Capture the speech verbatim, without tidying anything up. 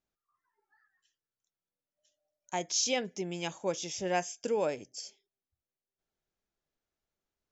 а чем ты меня хочешь расстроить